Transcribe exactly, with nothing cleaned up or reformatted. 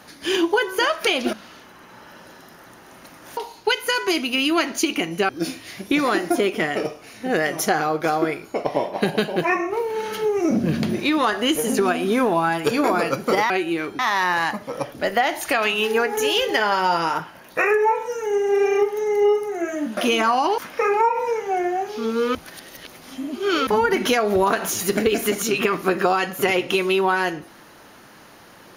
What's up, baby? What's up, baby? You want chicken, don't you? You want chicken. Look at that tail going. You want, this is what you want. You want that. You. Ah, but that's going in your dinner. Gil? Hmm. What a girl wants a piece of chicken, for God's sake, give me one.